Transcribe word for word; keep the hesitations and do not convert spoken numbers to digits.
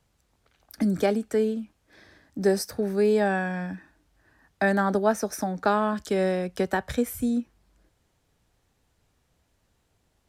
une qualité, de se trouver un, un endroit sur son corps que, que tu apprécies.